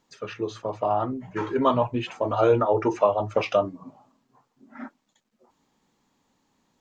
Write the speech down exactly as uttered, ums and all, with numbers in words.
Verschlussverfahren wird immer noch nicht von allen Autofahrern verstanden.